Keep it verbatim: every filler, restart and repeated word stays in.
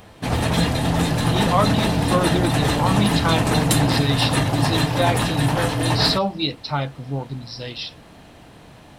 He argued further that Army-type organization is in fact an inherently Soviet type of organization.